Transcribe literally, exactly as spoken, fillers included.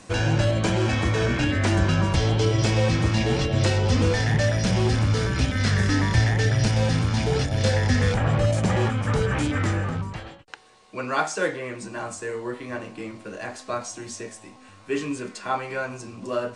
When Rockstar Games announced they were working on a game for the Xbox three sixty, visions of Tommy guns and blood